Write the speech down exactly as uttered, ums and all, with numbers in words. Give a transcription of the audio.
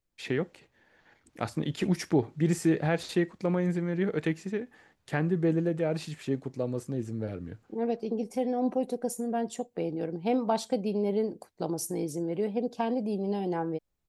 Bir şey yok ki. Aslında iki uç bu. Birisi her şeyi kutlamaya izin veriyor. Ötekisi kendi belirlediği hariç hiçbir şeyin kutlanmasına izin vermiyor. Evet, İngiltere'nin on politikasını ben çok beğeniyorum. Hem başka dinlerin kutlamasına izin veriyor, hem kendi dinine önem veriyor.